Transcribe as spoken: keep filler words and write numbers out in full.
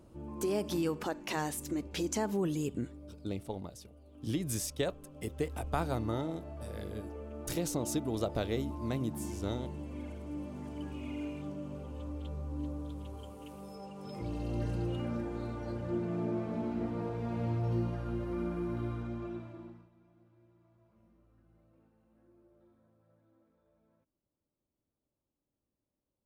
Der Geo-Podcast mit Peter Wohlleben. L'information. Les disquettes étaient apparemment euh, très sensibles aux appareils magnétisants.